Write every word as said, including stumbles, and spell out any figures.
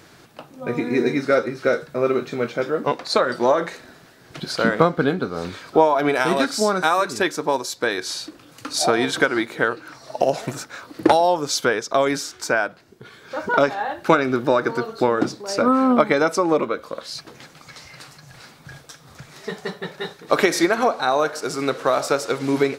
Like, he, like he's got he's got a little bit too much headroom. Oh, sorry, vlog. Just sorry. Keep bumping into them. Well, I mean, Alex. Alex takes up all the space, so you just got to be careful. All, the, all the space. Oh, he's sad. That's not like, bad. Pointing the vlog at the floor is sad. Okay, that's a little bit close. Okay, so you know how Alex is in the process of moving